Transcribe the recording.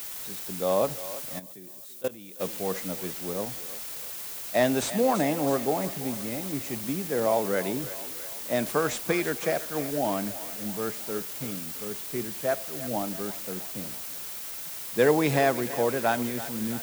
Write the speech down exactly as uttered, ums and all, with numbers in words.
to God and to study a portion of his will. And this morning we're going to begin, you should be there already, in First Peter chapter one in verse thirteen. First Peter chapter one, verse thirteen. There we have recorded, I'm using the New